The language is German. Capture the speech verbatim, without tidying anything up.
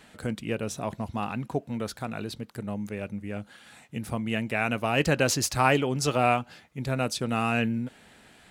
könnt ihr das auch nochmal angucken. Das kann alles mitgenommen werden. Wir informieren gerne weiter. Das ist Teil unserer internationalen